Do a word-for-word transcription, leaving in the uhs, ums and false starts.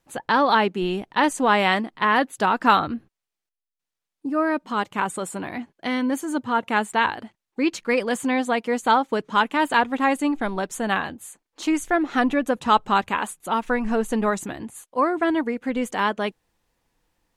It's L I B S Y N ads dot com. You're a podcast listener, and this is a podcast ad. Reach great listeners like yourself with podcast advertising from Libsyn Ads. Choose from hundreds of top podcasts offering host endorsements, or run a reproduced ad like